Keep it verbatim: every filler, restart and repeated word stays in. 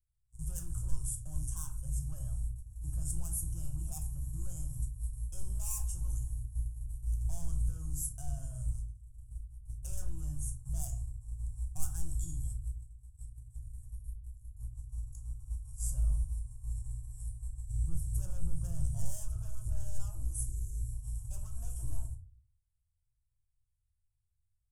very close on top as well. Because once again, we have to blend in naturally all of those uh, areas that are uneven. So, we're filling, we're going all the way around his head, and we're making them